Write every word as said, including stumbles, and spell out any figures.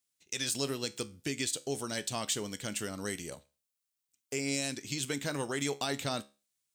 It is literally like the biggest overnight talk show in the country on radio. And he's been kind of a radio icon